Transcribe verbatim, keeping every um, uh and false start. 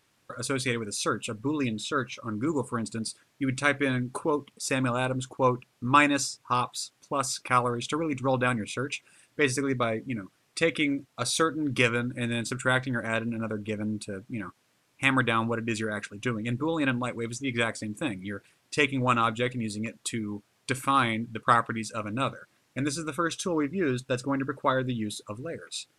associated with a search, a Boolean search on Google, for instance, you would type in, quote, Samuel Adams, quote, minus hops plus calories to really drill down your search, basically by, you know, taking a certain given and then subtracting or adding another given to, you know, hammer down what it is you're actually doing. And Boolean and Lightwave is the exact same thing. You're taking one object and using it to define the properties of another. And this is the first tool we've used that's going to require the use of layers.